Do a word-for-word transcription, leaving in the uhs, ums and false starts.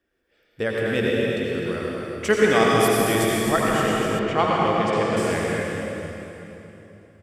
They are committed to your growth. Tripping Off is produced in partnership with Trauma Focused Hypnotherapy.